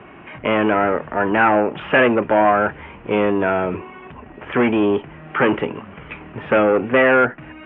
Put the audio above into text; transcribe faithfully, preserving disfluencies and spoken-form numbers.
and are, are now setting the bar in um, three D printing. So they're